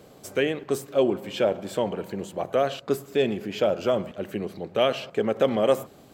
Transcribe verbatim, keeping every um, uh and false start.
قسط أول في شهر ديسمبر ألفين وسبعة عشر، قسط ثاني في شهر جانفي ألفين وثمانية عشر. كما تم رصد